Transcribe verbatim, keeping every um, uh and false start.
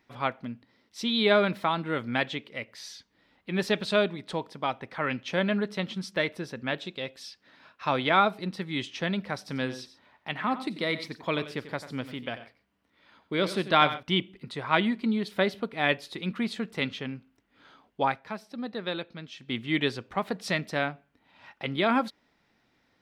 Hartman, C E O and founder of MagicX. In this episode, we talked about the current churn and retention status at MagicX, how Yav interviews churning customers, and how to gauge the quality of customer feedback. We also dive deep into how you can use Facebook ads to increase retention, why customer development should be viewed as a profit center, and Yav's